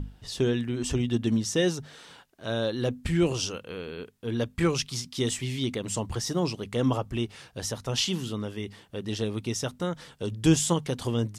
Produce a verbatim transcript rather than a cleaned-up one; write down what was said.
celui, celui de deux mille seize. Euh, la purge, euh, la purge qui, qui a suivi est quand même sans précédent. Je voudrais quand même rappeler euh, certains chiffres, vous en avez euh, déjà évoqué certains. Euh, deux cent quatre-vingt-dix